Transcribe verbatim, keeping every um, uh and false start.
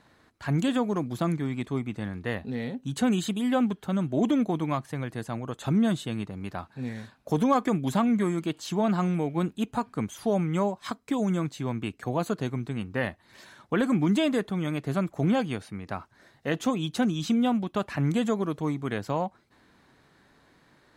단계적으로 무상교육이 도입이 되는데 네. 이천이십일 년부터는 모든 고등학생을 대상으로 전면 시행이 됩니다. 네. 고등학교 무상교육의 지원 항목은 입학금, 수업료, 학교 운영 지원비, 교과서 대금 등인데 원래 그 문재인 대통령의 대선 공약이었습니다. 애초 이천이십 년부터 단계적으로 도입을 해서